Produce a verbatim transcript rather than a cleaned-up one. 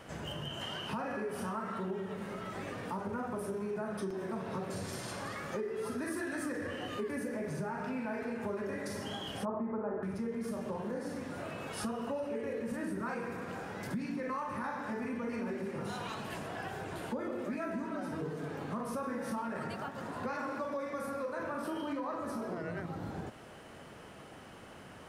हर इंसान को अपना पसंदीदा चुनने का हक है। Listen, listen. It is exactly like in politics. Some people like B J P, some Congress. सबको it is, it is right. We cannot have everybody liking us. कोई we are humans. हम सब इंसान हैं। कल हमको कोई पसंद होता है, परसों कोई और पसंद होता है।